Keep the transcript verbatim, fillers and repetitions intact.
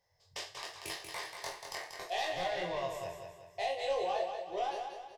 Very well said. And you know what? What I,